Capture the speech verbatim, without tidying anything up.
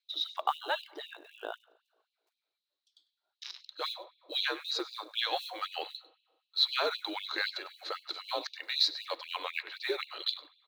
Så, så får alla lite högre lön. Ja, och enda sättet att bli av med någon som är en dålig chef i en offentlig förvaltning, det är att se till att de alla rekryterar människor.